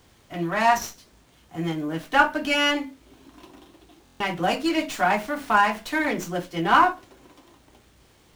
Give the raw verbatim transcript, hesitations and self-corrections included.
and rest, and then lift up again. I'd like you to try for five turns, lifting up